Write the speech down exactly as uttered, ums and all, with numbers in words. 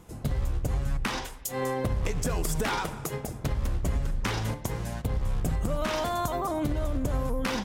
It don't stop.